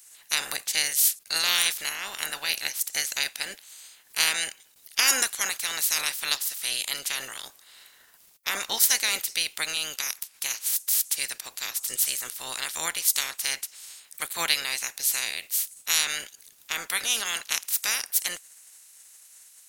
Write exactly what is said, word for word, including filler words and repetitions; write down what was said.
um, which is live now, and the waitlist is open, um, and the Chronic Illness Ally philosophy in general. I'm also going to be bringing back guests to the podcast in season four, and I've already started recording those episodes. Um, I'm bringing on experts in